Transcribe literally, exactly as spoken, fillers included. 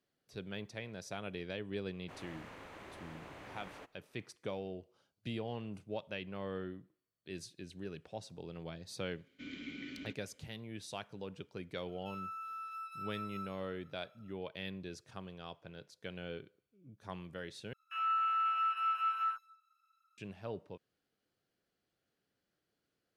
to maintain their sanity, they really need to to have a fixed goal beyond what they know is is really possible in a way. So I guess, can you psychologically go on when you know that your end is coming up and it's going to come very soon? And help.